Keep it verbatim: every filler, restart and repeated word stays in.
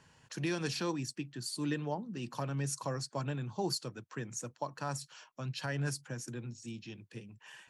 Today on the show, we speak to Su-Lin Wong, the Economist correspondent and host of The Prince, a podcast on China's President Xi Jinping.